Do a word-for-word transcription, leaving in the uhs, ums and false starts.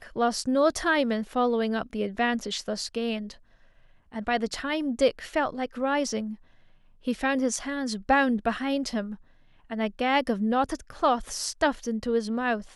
lost no time in following up the advantage thus gained, and by the time Dick felt like rising, he found his hands bound behind him, and a gag of knotted cloth stuffed into his mouth.